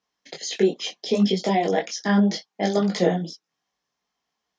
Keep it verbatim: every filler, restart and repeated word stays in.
of speech changes dialects and, in long terms.